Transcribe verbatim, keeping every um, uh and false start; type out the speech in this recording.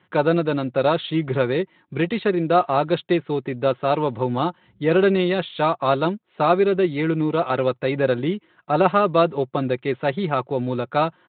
ಕದನದ ನಂತರ ಶೀಘ್ರವೇ ಬ್ರಿಟಿಷರಿಂದ ಆಗಷ್ಟೇ ಸೋತಿದ್ದ ಸಾರ್ವಭೌಮ ಎರಡನೆಯ ಶಾ ಆಲಂ ಸಾವಿರದ ಏಳುನೂರ ಅರವತ್ತೈದರಲ್ಲಿ ಅಲಹಾಬಾದ್ ಒಪ್ಪಂದಕ್ಕೆ ಸಹಿ ಹಾಕುವ ಮೂಲಕ